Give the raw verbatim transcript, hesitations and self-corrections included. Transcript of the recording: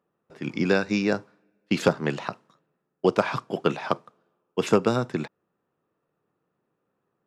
الإلهية في فهم الحق وتحقق الحق وثبات الحق